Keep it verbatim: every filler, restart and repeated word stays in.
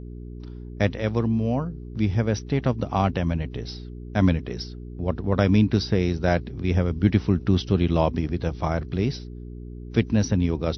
At Evermore, we have a state-of-the-art amenities. Amenities. What what I mean to say is that we have a beautiful two-story lobby with a fireplace, fitness and yoga